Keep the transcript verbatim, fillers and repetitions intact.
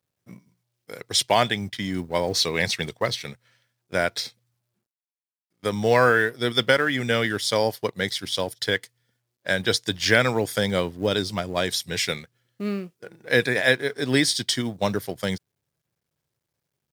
responding to you while also answering the question, that the more, the, the better you know yourself, what makes yourself tick, and just the general thing of what is my life's mission, mm. it, it, it leads to two wonderful things.